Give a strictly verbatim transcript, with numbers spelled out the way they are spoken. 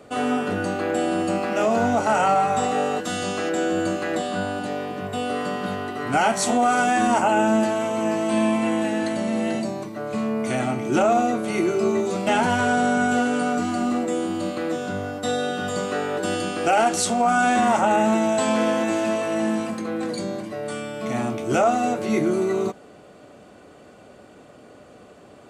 know how. That's why I can't love you now. That's why I can't love you.